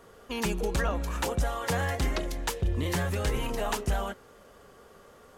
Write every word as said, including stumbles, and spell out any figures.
Nini kublock utaonaje? Ninavyoringa utaona